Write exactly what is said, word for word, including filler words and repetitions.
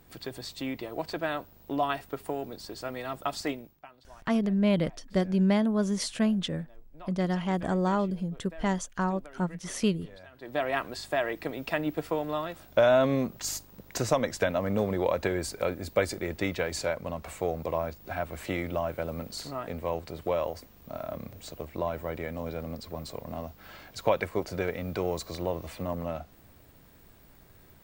for, for studio. What about live performances? I mean, I've, I've seen bands like... I admitted that the man was a stranger and that I had allowed him to pass out of the city. Yeah. Very atmospheric. I mean, can you perform live? Um, to some extent. I mean, normally what I do is, uh, is basically a D J set when I perform, but I have a few live elements right. involved as well. Um, sort of live radio noise elements of one sort or another. It's quite difficult to do it indoors because a lot of the phenomena